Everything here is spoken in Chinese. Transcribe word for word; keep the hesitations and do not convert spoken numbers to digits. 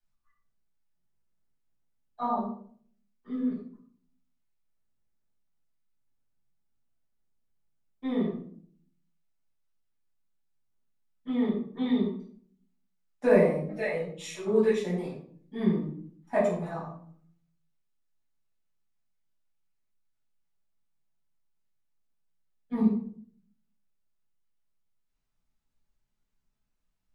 哦，嗯嗯嗯嗯，对对，食物对身体，嗯，太重要了。嗯。